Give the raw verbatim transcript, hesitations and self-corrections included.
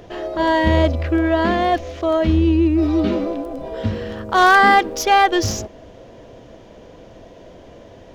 I'd cry for you. I'd tear the